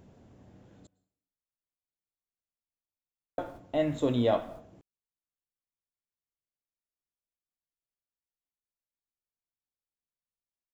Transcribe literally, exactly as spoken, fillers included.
and Sonny Yap.